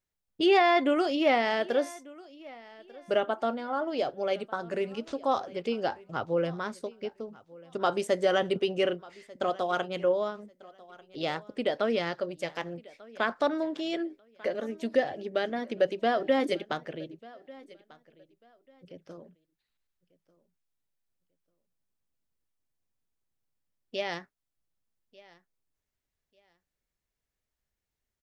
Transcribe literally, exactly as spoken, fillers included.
Iya, dulu iya, terus berapa tahun yang lalu ya mulai dipagerin gitu kok, jadi nggak nggak boleh masuk gitu, cuma bisa jalan di pinggir trotoarnya doang. Ya aku tidak tahu ya kebijakan keraton mungkin, nggak ngerti juga gimana tiba-tiba udah jadi pagerin gitu. Ya,